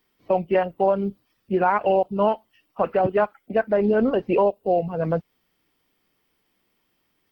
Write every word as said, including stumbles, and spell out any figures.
ต้องแจ้งก่อนสิลาออกเนาะเขาเจ้าอยากอยากได้เงินเลยสิออกโอมหั่นน่ะมัน